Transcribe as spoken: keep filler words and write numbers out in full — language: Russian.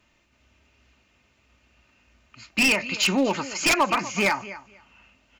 Сбер, ты чего уже совсем оборзел?